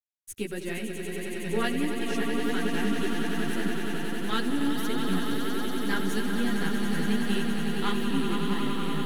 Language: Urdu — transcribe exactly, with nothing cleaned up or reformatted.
اس کے بجائے گوالیار کے شاہی خاندان کی مادھورام سنہا نامزدگیاں داخل کرنے کے آخری